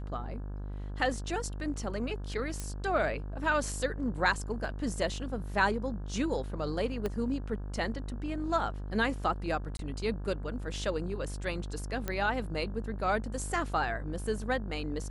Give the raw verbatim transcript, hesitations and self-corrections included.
Fly, has just been telling me a curious story of how a certain rascal got possession of a valuable jewel from a lady with whom he pretended to be in love, and I thought the opportunity a good one for showing you a strange discovery I have made with regard to the sapphire Missus Redmayne, Mister